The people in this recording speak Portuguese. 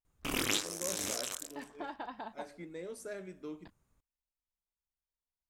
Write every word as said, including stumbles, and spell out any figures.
Acho que, você... Acho que nem o servidor que